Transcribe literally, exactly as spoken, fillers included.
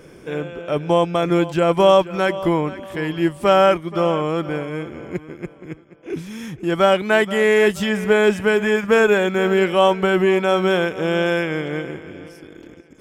اما منو جواب نکن خیلی فرق داره. یه وقت نگه یه چیز بهش بدید بره، نمیخوام ببینمه.